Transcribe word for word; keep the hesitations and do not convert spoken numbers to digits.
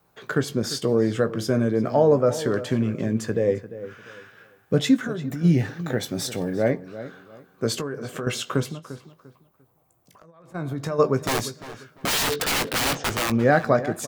Christmas stories represented in all of us who are tuning in today. But you've heard the Christmas story, right? The story of the first Christmas. A lot of times we tell it with these, we act like it's